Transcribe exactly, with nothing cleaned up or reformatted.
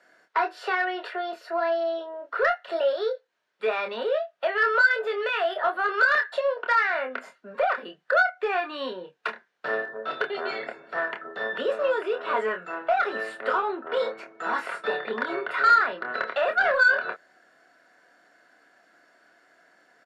A cherry tree swaying quickly? Danny? It reminded me of a marching band. Very good, Danny. This music has a very strong beat for stepping in time. Everyone,